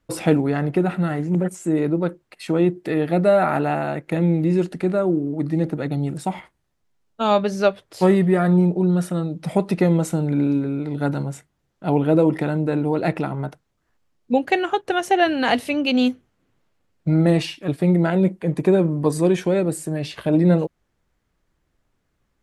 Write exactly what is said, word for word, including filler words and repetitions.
بس حلو يعني كده، احنا عايزين بس يا دوبك شوية آه، غدا على كام ديزرت كده والدنيا تبقى جميلة، صح؟ اه بالظبط. طيب يعني نقول مثلا تحطي كام مثلا لل- للغدا مثلا، او الغدا والكلام ده اللي هو الاكل عامة. ممكن نحط مثلا ألفين جنيه. ماشي ألفين جنيه، مع انك انت كده بتبزري شوية، بس ماشي خلينا نقول.